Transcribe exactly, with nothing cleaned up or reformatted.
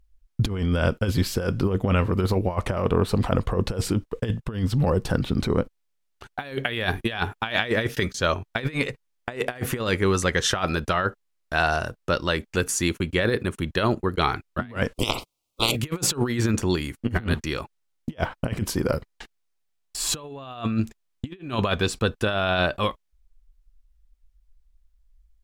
doing that, as you said, like whenever there's a walkout or some kind of protest, it, it brings more attention to it. I, I, yeah, yeah, I, I, I think so. I think it, I, I feel like it was like a shot in the dark, uh, but like, let's see if we get it, and if we don't, we're gone. Right. Right. Give us a reason to leave, kind mm-hmm. of deal. Yeah, I can see that. So, um, you didn't know about this, but uh, or